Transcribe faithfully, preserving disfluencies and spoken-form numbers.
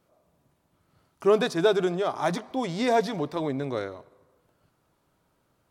그런데 제자들은요, 아직도 이해하지 못하고 있는 거예요.